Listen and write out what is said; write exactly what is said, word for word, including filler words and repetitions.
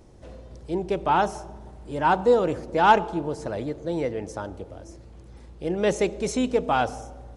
इनके पास इरादे और इख्तियार की वो सलाहियत नहीं है जो इंसान के पास है। इनमें से किसी के पास